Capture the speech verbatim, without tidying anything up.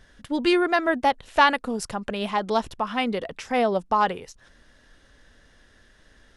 It will be remembered that Thanako's company had left behind it a trail of bodies.